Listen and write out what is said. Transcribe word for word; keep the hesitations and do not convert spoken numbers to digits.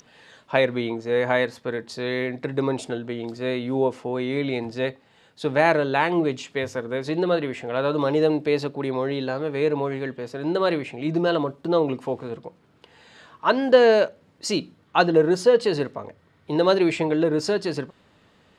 Higher beings, higher spirits, இன்டர்டிமென்ஷனல் beings, UFO, aliens, so வேறு language பேசுகிறது, so இந்த மாதிரி விஷயங்கள், அதாவது மனிதன் பேசக்கூடிய மொழி இல்லாமல் வேறு மொழிகள் பேசுகிறது, இந்த மாதிரி விஷயங்கள், இது மேலே மட்டும்தான் உங்களுக்கு ஃபோக்கஸ் இருக்கும். அந்த சி அதில் ரிசர்ச்சர்ஸ் இருப்பாங்க, இந்த மாதிரி விஷயங்களில் ரிசர்ச்சர்ஸ் இருப்பாங்க.